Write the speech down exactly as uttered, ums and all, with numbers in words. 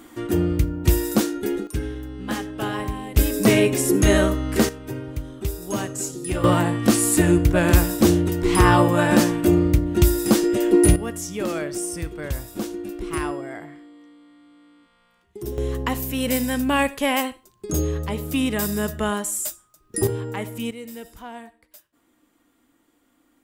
My body makes milk. What's your superpower? What's your superpower? I feed in the market. I feed on the bus. I feed in the park.